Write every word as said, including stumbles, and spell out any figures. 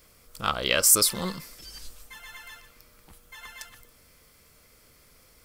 Ah, yes, this one.